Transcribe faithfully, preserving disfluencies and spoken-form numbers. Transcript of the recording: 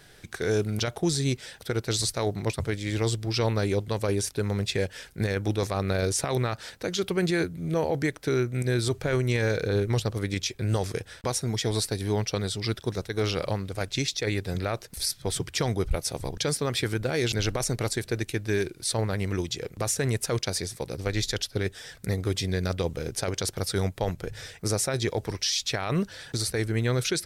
Jacuzzi, które też zostało, można powiedzieć, rozburzone i od nowa jest w tym momencie budowane, sauna. Także to będzie no, obiekt zupełnie, można powiedzieć, nowy. Basen musiał zostać wyłączony z użytku, dlatego że on dwadzieścia jeden lat w sposób ciągły pracował. Często nam się wydaje, że basen pracuje wtedy, kiedy są na nim ludzie. W basenie cały czas jest woda, dwadzieścia cztery godziny na dobę, cały czas pracują pompy. W zasadzie oprócz ścian zostaje wymienione wszystko.